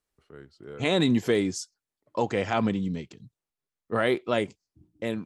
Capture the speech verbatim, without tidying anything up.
face, yeah. hand in your face. Okay, how many you making? Right? Like, and